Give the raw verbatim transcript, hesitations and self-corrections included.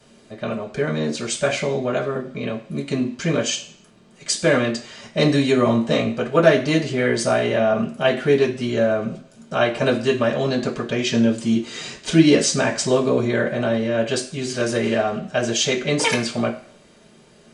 like, I don't know, pyramids or special, whatever, you know, you can pretty much experiment and do your own thing. But what I did here is I, um, I created the, um, I kind of did my own interpretation of the three D S Max logo here, and I uh, just used it as a, um, as a shape instance for my